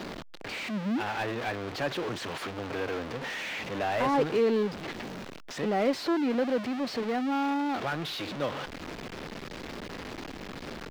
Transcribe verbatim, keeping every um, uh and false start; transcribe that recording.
Uh-huh. al, al muchacho, uy, se me fue el nombre de repente. El A E S O. Ah, el, ¿sí? El A E S O y el otro tipo se llama... Wang Xi, no.